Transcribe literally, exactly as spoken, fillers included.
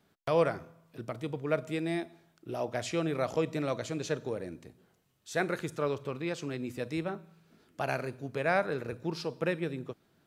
Ahora, el Partido Popular tiene la ocasión y Rajoy tiene la ocasión de ser coherente. Se han registrado estos días una iniciativa para recuperar el recurso previo de inconstitucionalidad.